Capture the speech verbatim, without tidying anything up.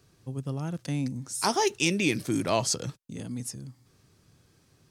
with a lot of things. I like Indian food also. Yeah, me too.